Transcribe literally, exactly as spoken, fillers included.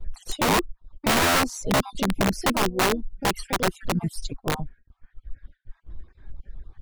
two. Males emerging from civil war breaks ready for domestic war.